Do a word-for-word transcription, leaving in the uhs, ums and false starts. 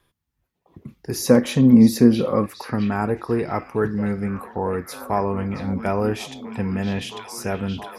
The section usage of chromatically upward moving chords following embellished diminished seventh